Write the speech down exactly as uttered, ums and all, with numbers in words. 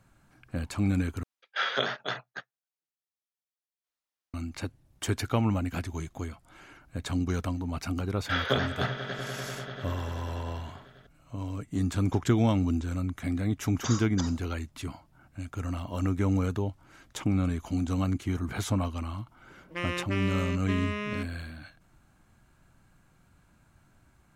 예, 청년의 그런 제, 죄책감을 많이 가지고 있고요. 예, 정부 여당도 마찬가지라 생각합니다. 어, 어, 인천국제공항 문제는 굉장히 중층적인 문제가 있죠. 예, 그러나 어느 경우에도 청년의 공정한 기회를 훼손하거나 청년의 예,